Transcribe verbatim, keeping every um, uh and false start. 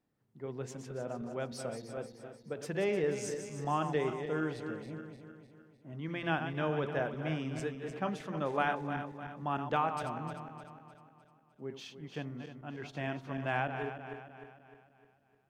Go listen to that on the website. But, but today is Maundy Thursday, and you may not know what that means. It, it comes from the Latin mandatum, which you can understand from that. It,